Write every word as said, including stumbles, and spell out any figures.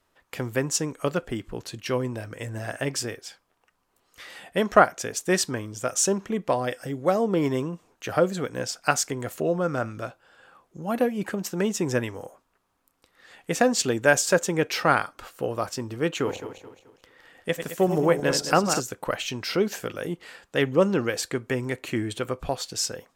convincing other people to join them in their exit. In practice, this means that simply by a well-meaning Jehovah's Witness asking a former member, "Why don't you come to the meetings anymore?" Essentially, they're setting a trap for that individual. If the former witness answers the question truthfully, they run the risk of being accused of apostasy.